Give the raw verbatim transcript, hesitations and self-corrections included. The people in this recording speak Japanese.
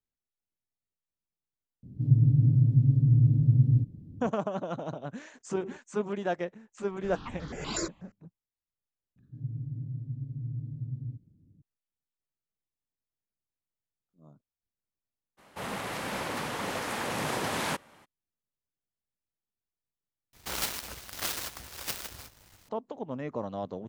す、素振りだけ、素振りだけ。はい。立ったことねえからなと思っ